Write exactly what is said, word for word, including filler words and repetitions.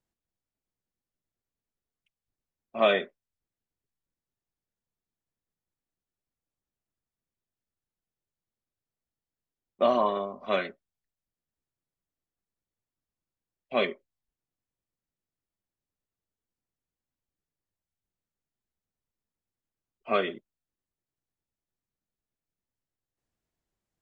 はい。ああ、はい。はい。はい。